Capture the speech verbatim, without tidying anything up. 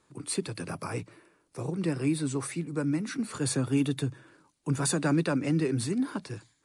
und zitterte dabei, warum der Riese so viel über Menschenfresser redete und was er damit am Ende im Sinn hatte.